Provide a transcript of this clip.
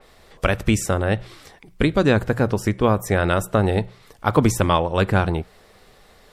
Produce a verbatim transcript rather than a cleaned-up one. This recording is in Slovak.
predpísané. V prípade, ak takáto situácia nastane, ako by sa mal lekárnik